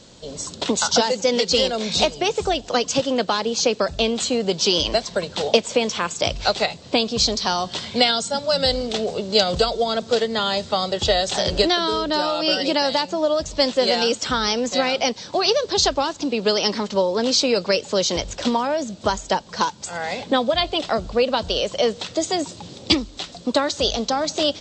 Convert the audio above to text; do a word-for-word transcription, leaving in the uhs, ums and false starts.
It's just uh, the, in the, the gene. It's basically like taking the body shaper into the gene. That's pretty cool. It's fantastic. Okay. Thank you, Chantel. Now, some women, you know, don't want to put a knife on their chest and get no, the boob no, job we, or you know, that's a little expensive yeah. in these times, yeah. right? And or even push-up bras can be really uncomfortable. Let me show you a great solution. It's Kamara's Bust-Up Cups. All right. Now, what I think are great about these is this is Darcy, and Darcy